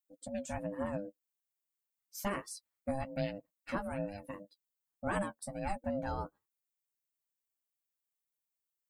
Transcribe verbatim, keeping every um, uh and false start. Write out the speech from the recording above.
to be driven home. Sass, who had been covering the event, ran up to the open door